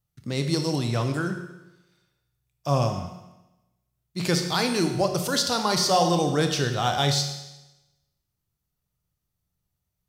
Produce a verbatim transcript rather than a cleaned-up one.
maybe a little younger. Um, because I knew what the first time I saw Little Richard, I, I